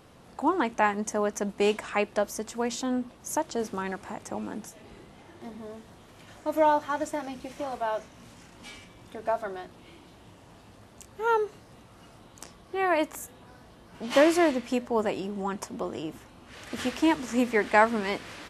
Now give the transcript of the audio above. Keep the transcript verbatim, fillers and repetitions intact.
Go on like that until it's a big, hyped-up situation, such as minor Pat Tillman's. Mm-hmm. Overall, how does that make you feel about your government? Um, you know, it's, those are the people that you want to believe. If you can't believe your government,